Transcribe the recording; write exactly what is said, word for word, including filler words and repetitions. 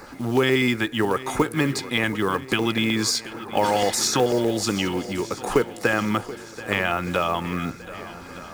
way that your equipment and your abilities are all souls, and you, you equip them, and um,